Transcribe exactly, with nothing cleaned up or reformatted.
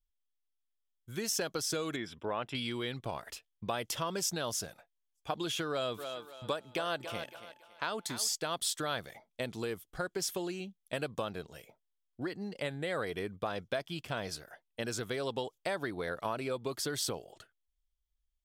This episode is brought to you in part by Thomas Nelson, publisher of But God Can, How to Stop Striving and Live Purposefully and Abundantly. Written and narrated by Becky Kaiser and is available everywhere audiobooks are sold.